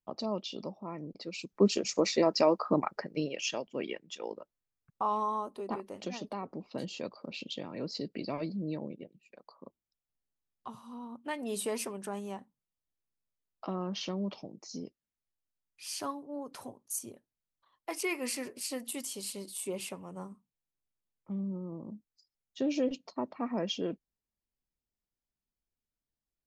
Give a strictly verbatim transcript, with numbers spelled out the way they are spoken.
考教职的话，你就是不只说是要教课嘛，肯定也是要做研究的。哦，对对大对，就是那大部分学科是这样，尤其比较应用一点的学科。哦，那你学什么专业？呃，生物统计。生物统计。哎，这个是是具体是学什么呢？嗯，就是它它还是